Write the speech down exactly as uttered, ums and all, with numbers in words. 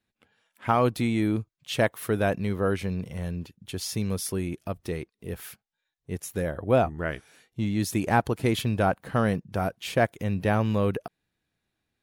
how do you check for that new version and just seamlessly update if it's there? Well, right. you use the application dot current dot check and download